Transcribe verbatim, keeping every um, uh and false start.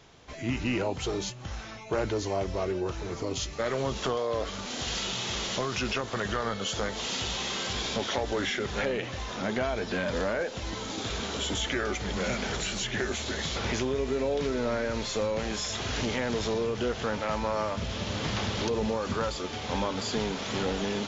He, he helps us. Brad does a lot of body working with us. I don't want uh, I want you jumping a gun in this thing. No cowboy shit, man. Hey, I got it, Dad, all right? This scares me, man. It scares me. He's a little bit older than I am, so he's he handles a little different. I'm uh, a little more aggressive. I'm on the scene, you know what I mean?